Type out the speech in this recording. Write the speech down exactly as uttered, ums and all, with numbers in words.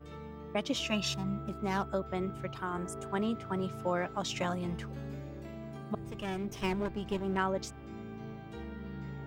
Registration is now open for Tom's twenty twenty-four Australian tour. Once again, Tam will be giving knowledge